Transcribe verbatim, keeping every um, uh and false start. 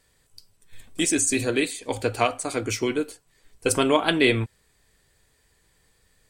Dies ist sicherlich auch der Tatsache geschuldet, dass man nur annehmen